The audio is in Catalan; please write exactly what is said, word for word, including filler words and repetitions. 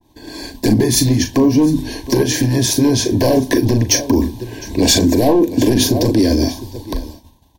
També s'hi disposen tres finestres d'arc de mig punt. La central resta tapiada.